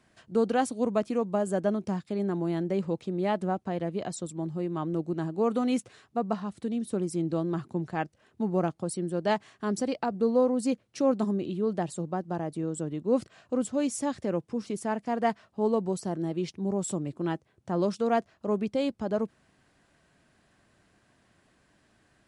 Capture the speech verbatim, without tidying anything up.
دادرس غربتی را به زدن و تحقیر نماینده حاکمیت و پیروی از سازمان‌های ممنوع گناهکار دانست و به هفت و نیم سال زندان محکوم کرد. مبارک قاسم زاده همسر عبدالله روز چهاردهم ایول در صحبت با رادیو آزادی گفت روزهای سخت را پشت سر کرده حالا با سرنوشت مراسا می‌کند. تلاش دارد رابطه پدر و